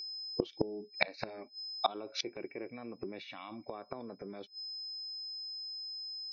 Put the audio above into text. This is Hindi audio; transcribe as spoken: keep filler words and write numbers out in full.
उसको ऐसा अलग से करके रखना, ना तो मैं शाम को आता हूँ ना तो मैं